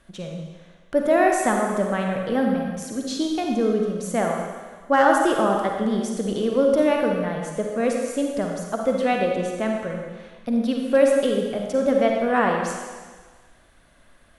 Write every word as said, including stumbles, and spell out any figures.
Jenny. But there are some of the minor ailments which he can deal with himself, whilst he ought at least to be able to recognize the first symptoms of the dreaded distemper, and give first aid until the vet arrives.